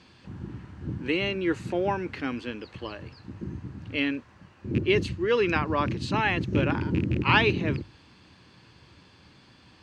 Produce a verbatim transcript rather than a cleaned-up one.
Then your form comes into play. And it's really not rocket science, but I, I have